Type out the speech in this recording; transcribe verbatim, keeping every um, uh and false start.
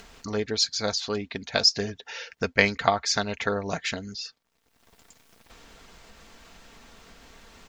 later successfully contested the Bangkok senator elections.